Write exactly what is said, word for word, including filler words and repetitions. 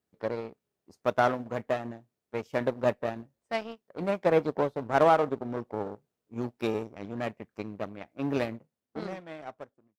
करे अस्पतालूं बि घटि आहिनि, पेशेंट बि घटि आहिनि। सही। इन करे जेको भरवारो जेको मुल्क हो यूके या यूनाइटेड किंगडम या इंग्लैंड, उन में अपॉर्चुनिटी